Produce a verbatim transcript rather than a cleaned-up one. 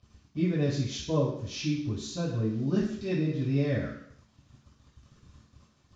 Even as he spoke, the sheep was suddenly lifted into the air.